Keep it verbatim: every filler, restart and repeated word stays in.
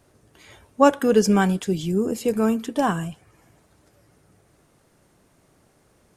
What good is money to you if you're going to die?